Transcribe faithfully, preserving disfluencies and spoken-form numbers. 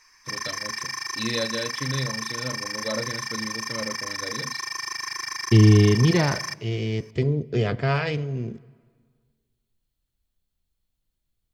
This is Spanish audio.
Ruta ocho. ¿Y de allá de Chile, digamos, tienes algún lugar así en específico que me recomendarías? Eh, mira, eh, ten- eh, acá en,